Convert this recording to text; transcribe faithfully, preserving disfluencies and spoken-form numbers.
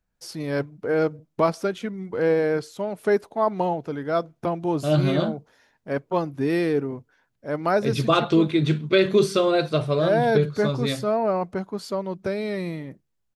Sim, é, é bastante é, som feito com a mão, tá ligado? Aham. Tamborzinho, é pandeiro, é mais É de esse tipo. batuque, de percussão, né? Tu tá falando? De É de percussãozinha. percussão, é uma percussão, não tem.